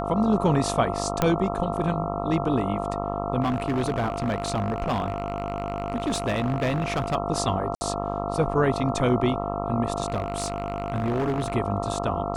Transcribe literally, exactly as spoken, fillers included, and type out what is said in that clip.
From the look on his face, Toby confidently believed the monkey was about to make some reply. But just then, Ben shut up the sides, separating Toby and Mister Stubbs, and the order was given to start.